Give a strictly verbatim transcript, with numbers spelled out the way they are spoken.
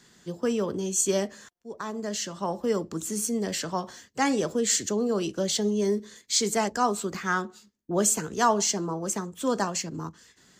你会有那些不安的时候，会有不自信的时候，但也会始终有一个声音是在告诉他我想要什么，我想做到什么。